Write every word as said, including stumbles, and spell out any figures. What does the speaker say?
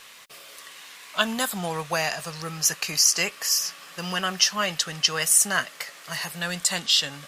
I'm never more aware of a room's acoustics than when I'm trying to enjoy a snack I have no intention